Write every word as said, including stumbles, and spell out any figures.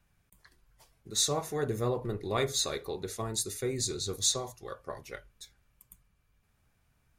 The software development life cycle defines the phases of a software project.